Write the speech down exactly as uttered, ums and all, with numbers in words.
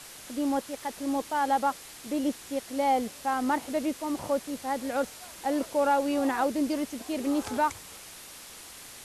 تقديم وثيقة المطالبة بالاستقلال. فمرحبا بكم خوتي في هذا العرس الكروي، ونعاودو نديرو تذكير بالنسبة